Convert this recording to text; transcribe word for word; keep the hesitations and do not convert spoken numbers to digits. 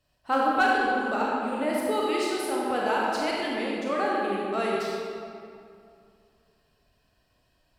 हगपत गुम्बा यूनेस्को विश्व संपदा क्षेत्र में जोड़ल गेल अछि।